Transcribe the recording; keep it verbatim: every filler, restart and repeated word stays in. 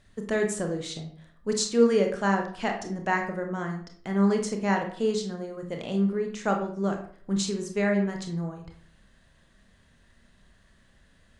The third solution, which Julia Cloud kept in the back of her mind and only took out occasionally with an angry, troubled look when she was very much annoyed.